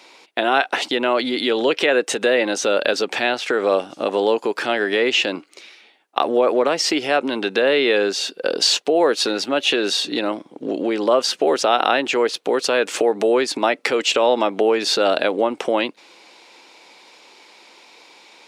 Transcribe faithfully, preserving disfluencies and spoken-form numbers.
And I, you know, you, you look at it today, and as a as a pastor of a of a local congregation, uh, what what I see happening today is uh, sports. And as much as you know, we love sports. I, I enjoy sports. I had four boys. Mike coached all of my boys uh, at one point.